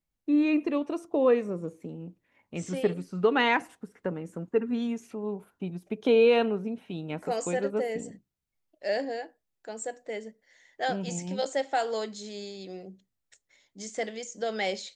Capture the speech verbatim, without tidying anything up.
e entre outras coisas, assim, entre os Sim. serviços domésticos, que também são serviço, filhos pequenos, enfim, essas Com coisas certeza. assim. Aham, com certeza. Não, isso que Uhum. você falou de, de serviço doméstico.